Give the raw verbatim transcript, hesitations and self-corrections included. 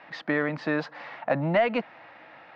experiences, and negative